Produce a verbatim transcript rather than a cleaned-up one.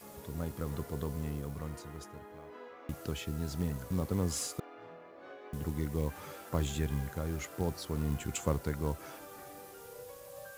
to najprawdopodobniej obrońcy Westerplatte i to się nie zmieni. Natomiast drugiego października, już po odsłonięciu czwartego